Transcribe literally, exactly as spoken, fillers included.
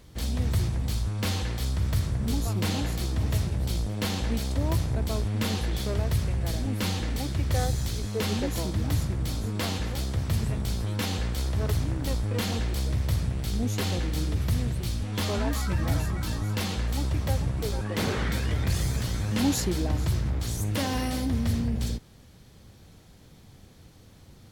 Música. We talk about music. Solas tengara. Música izteteko. Jardín de premusica. Música buruz. Solas tengara. Música izteteko. Musibla.